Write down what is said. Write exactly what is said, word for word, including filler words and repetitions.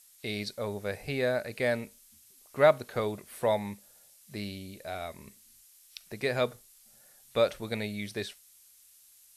is over here. Again, grab the code from the um, the GitHub, but we're going to use this